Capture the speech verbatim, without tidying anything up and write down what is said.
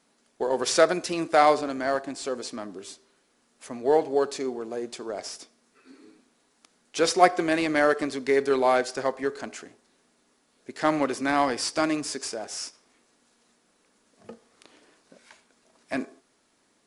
where over seventeen thousand American service members from World War Two were laid to rest. Just like the many Americans who gave their lives to help your country become what is now a stunning success. And